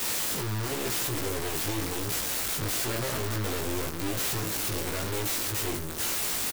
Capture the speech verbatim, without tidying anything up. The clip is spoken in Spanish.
En un estilo de Ghibli, nos suena a una melodía dulce de grandes ritmos.